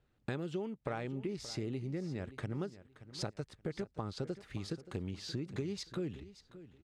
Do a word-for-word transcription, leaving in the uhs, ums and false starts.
Amazon prime day سیلہِ ہٕنٛدٮ۪ن نرخن منٛز ستتھ پٮ۪ٹھٕ پانژسَتتھ فیصد کمی سۭتۍ گٔیۍ أسۍ کٔلۍ